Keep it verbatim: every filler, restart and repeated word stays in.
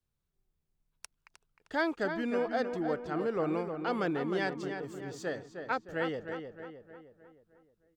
Kanka bi no adi watermelon no ama n'ani agye ɛfiri sɛ aprɛ yɛ dɛ.